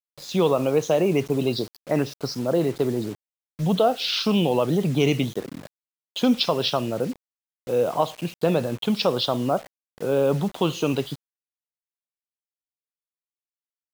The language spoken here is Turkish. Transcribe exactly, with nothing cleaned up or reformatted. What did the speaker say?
C E O'larına vesaire iletebilecek. En üst kısımlara iletebilecek. Bu da şunun olabilir, geri bildirimle. Tüm çalışanların, e, ast üst demeden tüm çalışanlar e, bu pozisyondaki